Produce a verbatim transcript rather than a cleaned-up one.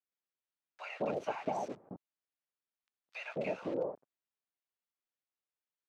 Puede González. Pero quedó.